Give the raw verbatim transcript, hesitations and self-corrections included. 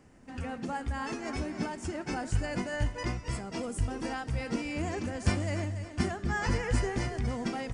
Că banane nu-i place paștetă, s-a pus mândra pe die de ște, că mărește nu mai